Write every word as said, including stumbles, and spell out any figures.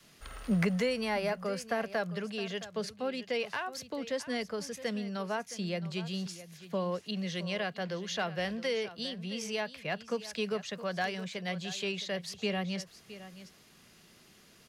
Gdynia jako startup drugiej Rzeczpospolitej, a współczesny ekosystem innowacji jak dziedzictwo inżyniera Tadeusza Wendy i wizja Kwiatkowskiego przekładają się na dzisiejsze wspieranie